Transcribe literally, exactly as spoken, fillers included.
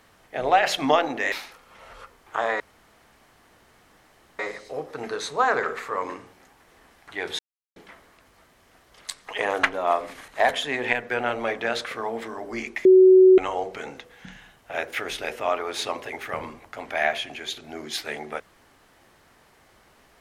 And last Monday, I, I opened this letter from Gives. And um, actually it had been on my desk for over a week and opened. At first I thought it was something from Compassion, just a news thing, but